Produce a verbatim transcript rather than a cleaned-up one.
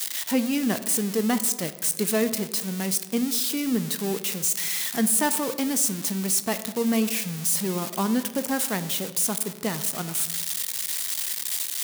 Her eunuchs and domestics devoted to the most inhuman tortures, and several innocent and respectable matrons who were honoured with her friendship suffered death on a